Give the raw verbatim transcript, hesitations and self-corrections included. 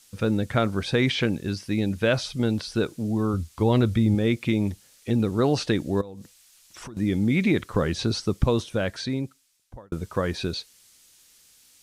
in the conversation is the investments that we're going to be making in the real estate world for the immediate crisis, the post-vaccine part of the crisis.